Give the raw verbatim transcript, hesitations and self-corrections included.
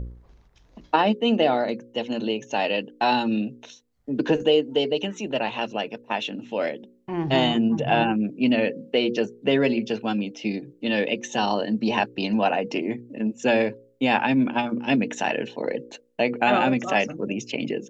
I think they are ex- definitely excited. Um, because they, they they can see that I have like a passion for it. Mm-hmm, and mm-hmm. um, you know, they just they really just want me to, you know, excel and be happy in what I do. And so yeah, I'm I'm I'm excited for it. Like oh, I'm excited awesome. for these changes.